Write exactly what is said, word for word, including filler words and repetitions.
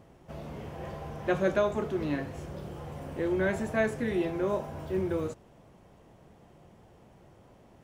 La falta de oportunidades. Eh, una vez estaba escribiendo en dos